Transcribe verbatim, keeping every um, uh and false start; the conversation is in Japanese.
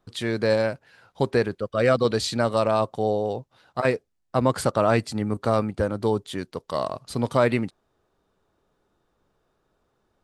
途中でホテルとか宿でしながら、こう、あい、天草から愛知に向かうみたいな道中とか、その帰り道